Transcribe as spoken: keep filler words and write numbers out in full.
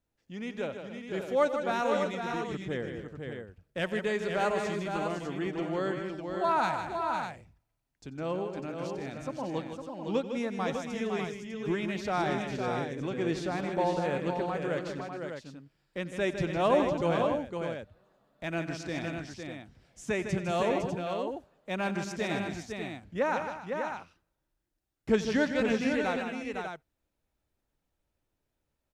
You need to, you need to before the battle, you need to be prepared. prepared. Every day is a battle, so you need to learn to read the Word. Why? Why? To know and understand. Someone look, look me in my steely, greenish eyes today. Look at this shiny bald head. Look at my direction. And say to know. Go ahead. Go ahead. And understand. Say to know and understand. Yeah. Yeah. Because you're going to need it.